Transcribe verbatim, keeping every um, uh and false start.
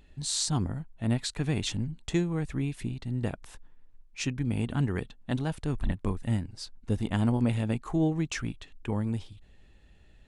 In summer, an excavation, two or three feet in depth, should be made under it and left open at both ends, that the animal may have a cool retreat during the heat.